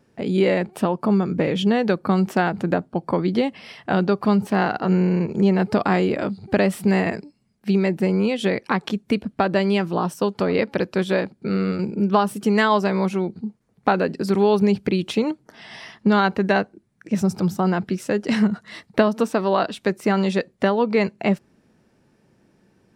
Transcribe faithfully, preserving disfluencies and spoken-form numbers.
je celkom bežné, dokonca teda po covide, dokonca je na to aj presné vymedzenie, že aký typ padania vlasov to je, pretože vlasy ti naozaj môžu padať z rôznych príčin. No a teda, ja som si to musela napísať, toto sa volá špeciálne, že telogén F.